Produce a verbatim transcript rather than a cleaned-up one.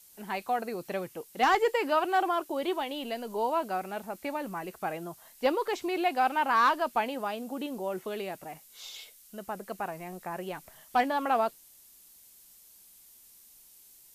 ഹൈക്കോടതി ഉത്തരവിട്ടു. രാജ്യത്തെ ഗവർണർമാർക്ക് ഒരു പണിയില്ലെന്ന് ഗോവ ഗവർണർ സത്യപാൽ മാലിക് പറയുന്നു. ജമ്മു കശ്മീരിലെ ഗവർണർ ആകെ പണി വൈൻകുടിയും ഗോൾഫ് കളിയാത്രേ. എന്ന് പതുക്കെ പറ, ഞങ്ങൾക്ക് അറിയാം. പണ്ട് നമ്മുടെ